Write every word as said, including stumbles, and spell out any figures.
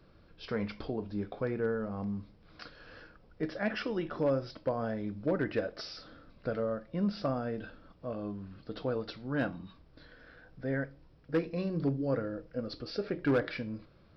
strange pull of the equator. Um, it's actually caused by water jets that are inside of the toilet's rim. They're, they aim the water in a specific direction